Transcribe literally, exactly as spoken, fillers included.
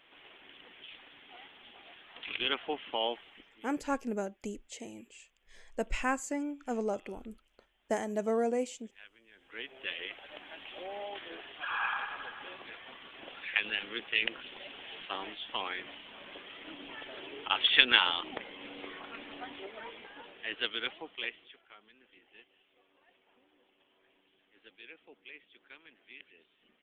Beautiful fall. I'm talking about deep change. The passing of a loved one. The end of a relationship. Having a great day. And everything sounds fine. Up to now. It's a beautiful place to come and visit. It's a beautiful place to come and visit.